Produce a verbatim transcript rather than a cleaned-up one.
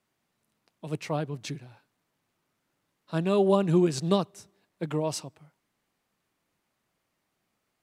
of a tribe of Judah. I know one who is not a grasshopper.